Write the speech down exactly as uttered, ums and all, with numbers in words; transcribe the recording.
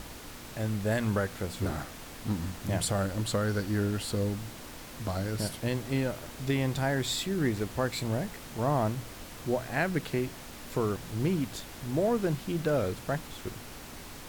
and then breakfast food. Nah. Yeah. I'm sorry. I'm sorry that you're so biased. Yeah. And you know, the entire series of Parks and Rec, Ron will advocate for meat more than he does breakfast food.